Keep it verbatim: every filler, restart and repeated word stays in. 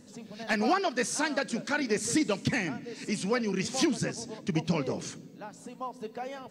And one of the signs that you carry the seed of Cain is when you refuse to be told off.